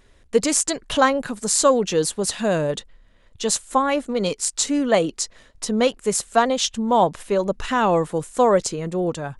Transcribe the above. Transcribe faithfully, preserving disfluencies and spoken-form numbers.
The distant clank of the soldiers was heard, just five minutes too late to make this vanished mob feel the power of authority and order.